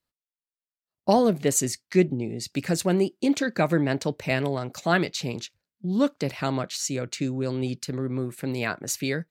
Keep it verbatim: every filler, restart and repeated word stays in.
All of this is good news because when the Intergovernmental Panel on Climate Change looked at how much C O two we'll need to remove from the atmosphere,